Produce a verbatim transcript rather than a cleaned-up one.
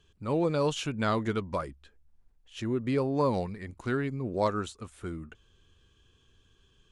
No one else should now get a bite. She would be alone in clearing the waters of food.